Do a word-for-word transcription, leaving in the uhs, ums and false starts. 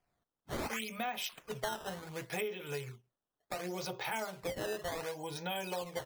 We mashed the button repeatedly, but it was apparent that the operator was no longer